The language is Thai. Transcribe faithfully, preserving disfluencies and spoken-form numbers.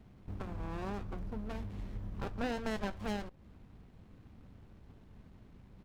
อ๋อคุณแม่มามารับแทน